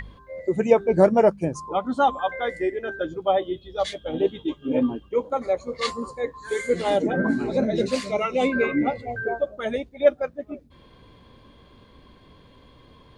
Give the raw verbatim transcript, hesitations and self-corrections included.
तो फिर ये अपने घर में रखें इसको। डॉक्टर साहब, आपका एक देरीना तजुर्बा है, ये चीज आपने पहले भी देखी है। जो कल नेशनल कॉन्फ्रेंस का एक स्टेटमेंट आया था, अगर इलेक्शन कराना ही नहीं था तो पहले ही क्लियर करते कि